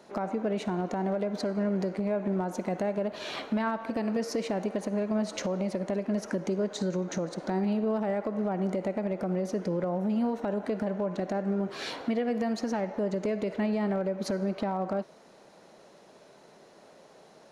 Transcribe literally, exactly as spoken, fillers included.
काफ़ी परेशान होता है। आने वाले एपिसोड में हम देखेंगे अपनी माँ से कहता है अगर मैं आपके कहने पे इससे शादी कर सकता है कि मैं इसे छोड़ नहीं सकता, लेकिन इस गद्दी को ज़रूर छोड़ सकता है। वहीं वो हया को भी वार्निंग देता है कि मेरे कमरे से दूर रहो। वहीं वो फारूक के घर पहुँच जाता है, मीरा एकदम से साइड पर हो जाती है। अब देखना ये आने वाले एपिसोड में क्या होगा।